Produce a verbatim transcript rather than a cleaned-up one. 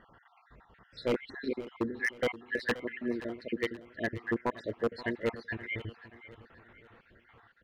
Services include database admin, income support, and support centers and